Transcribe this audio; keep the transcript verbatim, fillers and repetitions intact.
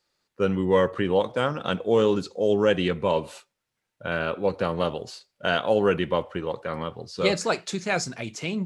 than we were pre-lockdown, and oil is already above uh, lockdown levels, uh, already above pre-lockdown levels. So yeah, it's like two thousand eighteen